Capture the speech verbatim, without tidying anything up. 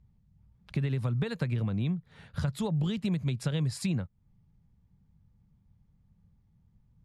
כדי לבלבל את הגרמנים, חצו הבריטים את מיצרי מסינה.